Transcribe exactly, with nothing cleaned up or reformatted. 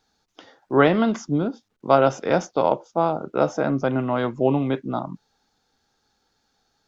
Raymond Smith war das erste Opfer, das er in seine neue Wohnung mitnahm.